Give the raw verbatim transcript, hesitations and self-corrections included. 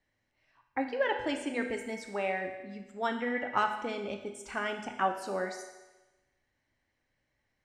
Are you at a place in your business where you've wondered often if it's time to outsource?